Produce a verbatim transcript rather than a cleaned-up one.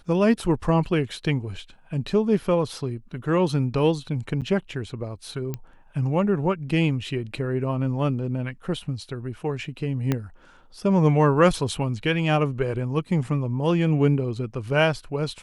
The lights were promptly extinguished. Until they fell asleep, the girls indulged in conjectures about Sue, and wondered what games she had carried on in London and at Christminster before she came here, some of the more restless ones getting out of bed and looking from the mullioned windows at the vast west